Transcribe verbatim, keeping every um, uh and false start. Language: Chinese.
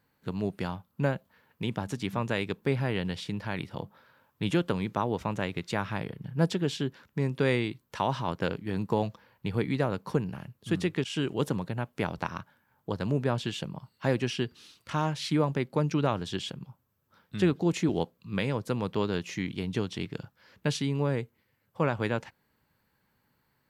个目标，那你把自己放在一个被害人的心态里头，你就等于把我放在一个加害人了。那这个是面对讨好的员工你会遇到的困难，所以这个是我怎么跟他表达我的目标是什么，还有就是他希望被关注到的是什么。这个过去我没有这么多的去研究这个，那是因为后来回到台